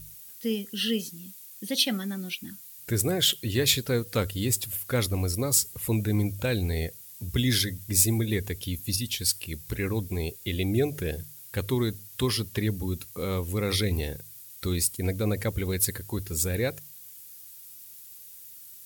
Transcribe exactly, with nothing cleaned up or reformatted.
ты жизни? Зачем она нужна? Ты знаешь, я считаю так, есть в каждом из нас фундаментальные, ближе к Земле такие физические, природные элементы, которые тоже требуют э, выражения. То есть иногда накапливается какой-то заряд,